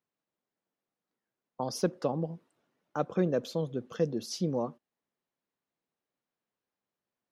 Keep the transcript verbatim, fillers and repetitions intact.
En septembre, après une absence de près de six mois,